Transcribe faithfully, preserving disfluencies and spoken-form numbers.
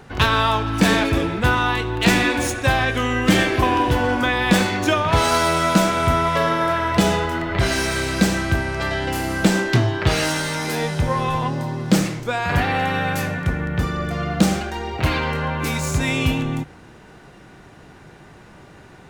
Out after night and staggering home at dawn. They brought him back. He seemed